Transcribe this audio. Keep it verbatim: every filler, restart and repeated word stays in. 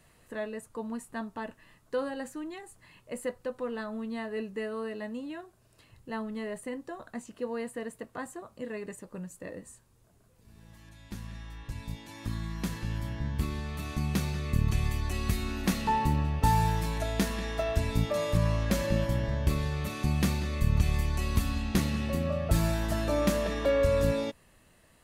mostrarles cómo estampar todas las uñas, excepto por la uña del dedo del anillo, la uña de acento. Así que voy a hacer este paso y regreso con ustedes.